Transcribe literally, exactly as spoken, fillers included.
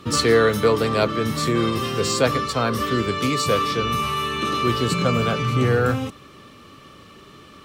here and building up into the second time through the B section, which is coming up here